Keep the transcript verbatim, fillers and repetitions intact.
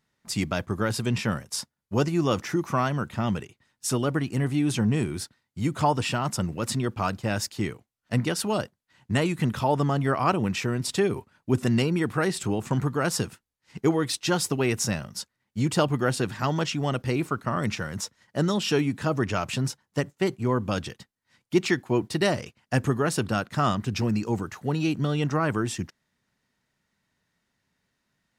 To you by Progressive Insurance. Whether you love true crime or comedy, celebrity interviews or news, you call the shots on what's in your podcast queue. And guess what? Now you can call them on your auto insurance too with the Name Your Price tool from Progressive. It works just the way it sounds. You tell Progressive how much you want to pay for car insurance, and they'll show you coverage options that fit your budget. Get your quote today at Progressive dot com to join the over twenty-eight million drivers who...